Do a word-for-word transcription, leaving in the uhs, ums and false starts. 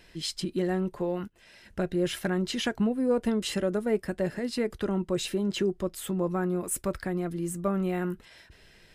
i lęku. Papież Franciszek mówił o tym w środowej katechezie, którą poświęcił podsumowaniu spotkania w Lizbonie.